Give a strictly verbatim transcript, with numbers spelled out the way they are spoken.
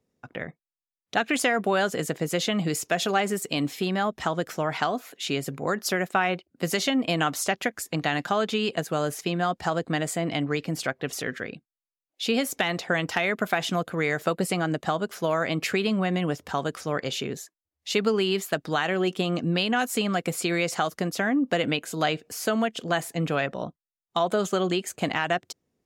doctor. Doctor Sarah Boyles is a physician who specializes in female pelvic floor health. She is a board-certified physician in obstetrics and gynecology, as well as female pelvic medicine and reconstructive surgery. She has spent her entire professional career focusing on the pelvic floor and treating women with pelvic floor issues. She believes that bladder leaking may not seem like a serious health concern, but it makes life so much less enjoyable. All those little leaks can add up